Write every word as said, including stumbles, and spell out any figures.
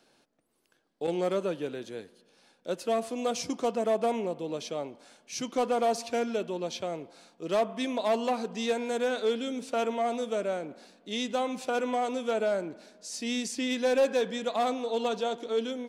Onlara da gelecek. Etrafında şu kadar adamla dolaşan, şu kadar askerle dolaşan, Rabbim Allah diyenlere ölüm fermanı veren, idam fermanı veren, sisilere de bir an olacak ölüm